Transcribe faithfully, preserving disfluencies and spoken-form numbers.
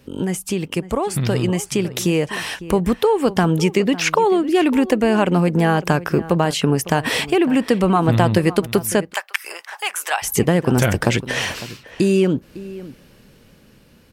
настільки просто mm-hmm. і настільки побутово, там діти йдуть в школу, я люблю тебе, гарного дня, так, побачимось, та я люблю тебе, мама, mm-hmm. татові, тобто це так, як здрасті, да, як у нас так кажуть. І